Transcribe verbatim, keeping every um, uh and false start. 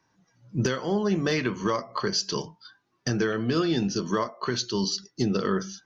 They're only made of rock crystal, and there are millions of rock crystals in the earth.